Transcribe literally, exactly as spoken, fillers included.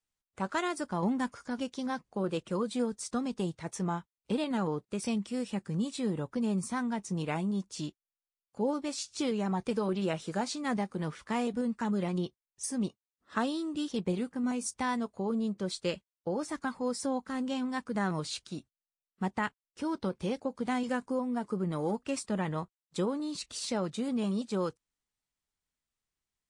宝塚音楽歌劇学校で教授を務めていた妻、エレナを追ってせんきゅうひゃくにじゅうろくねんさんがつに来日。神戸市中山手通りや東灘区の深江文化村に住み、ハインリヒ・ベルクマイスターの後任として大阪放送管弦楽団を指揮。また、京都帝国大学音楽部のオーケストラの常任指揮者をじゅうねん以上。